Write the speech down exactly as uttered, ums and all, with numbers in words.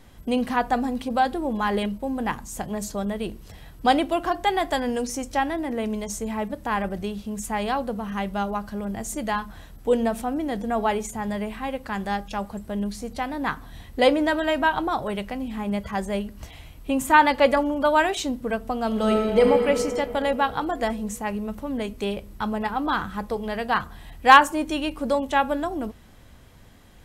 निंखा तमहनखिबा अदुबु मालेम पुमना सकना सोनरी मणिपुर खक्ता नतन नुंगसी चानन लेमिनसी हाइबा तारबदी हिंसा यावदबा हाइबा वाखलोन असिदा पुन्ना फमिनदुना वारी सानरे हाइरकांदा चौखटपा नुंगसी चानना लेमिनबा लेबा अमा ओइरकनी हाइना थाजै हिंसाना कैदौनुंगदा वारसिन पुरकपा ngamloi डेमोक्रेसी चटपा लेबाक अमदा हिंसागी मफम लेते अमना अमा हातोकनरगा राजनीतिगी खुदोंग चाबा लौना